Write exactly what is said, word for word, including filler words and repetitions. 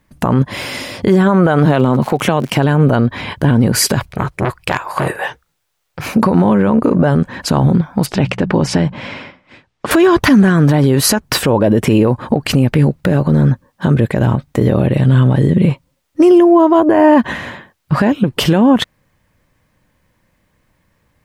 I handen höll han chokladkalendern där han just öppnat lucka sju. God morgon gubben, sa hon och sträckte på sig. Får jag tända andra ljuset, frågade Theo och knep ihop ögonen. Han brukade alltid göra det när han var ivrig. Ni lovade! Självklart.